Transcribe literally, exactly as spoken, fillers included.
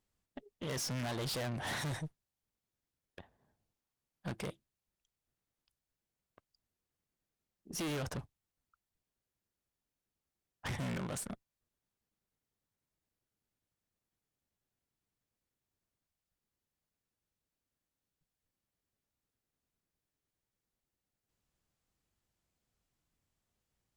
Es una leyenda. Ok. Sí, digo tú. No pasa.